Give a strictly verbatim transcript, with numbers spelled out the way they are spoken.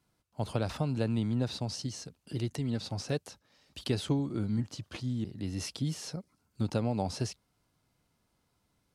Entre la fin de l'année mille neuf cent six et l'été mille neuf cent sept, Picasso euh, multiplie les esquisses, notamment dans seize